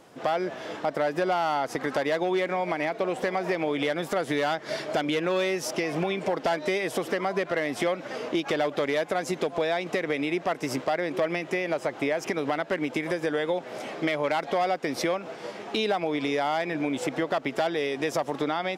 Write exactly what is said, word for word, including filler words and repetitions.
A través de la Secretaría de Gobierno maneja todos los temas de movilidad en nuestra ciudad, también lo es, que es muy importante estos temas de prevención y que la autoridad de tránsito pueda intervenir y participar eventualmente en las actividades que nos van a permitir desde luego mejorar toda la atención y la movilidad en el municipio capital. Eh, desafortunadamente